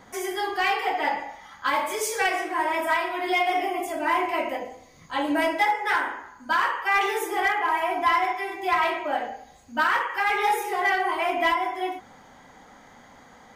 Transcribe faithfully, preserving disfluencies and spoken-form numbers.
त्याचे लोक काय करतात, आजी शिवाजी महाराज आई वडिलांना घराच्या बाहेर काढतात आणि म्हणतात ना, बाप काढलंच घराबाहेर दारात रडते आई पण, बाप काढलंच घराबाहेर दारात